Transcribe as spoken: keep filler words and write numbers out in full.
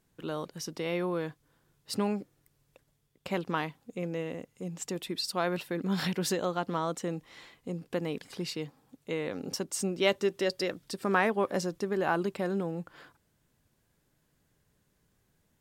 lavet. Altså det er jo, øh, hvis nogen kaldte mig en, øh, en stereotyp, så tror jeg, jeg vil føle mig reduceret ret meget til en, en banal kliché. Øh, så sådan, ja, det, det, det, det for mig, altså det vil jeg aldrig kalde nogen.